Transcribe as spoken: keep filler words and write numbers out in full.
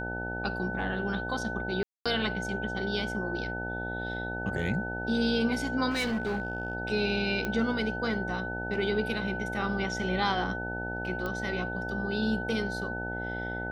a comprar algunas cosas, porque yo era la que siempre salía y se movía. Okay. Y en ese momento que yo no me di cuenta, pero yo vi que la gente estaba muy acelerada, que todo se había puesto muy tenso.